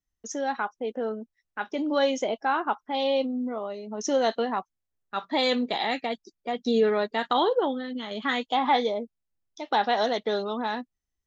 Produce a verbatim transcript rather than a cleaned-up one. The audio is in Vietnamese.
xưa học thì thường học chính quy sẽ có học thêm, rồi hồi xưa là tôi học học thêm cả cả cả chiều rồi cả tối luôn á, ngày hai ca vậy. Chắc bà phải ở lại trường luôn hả?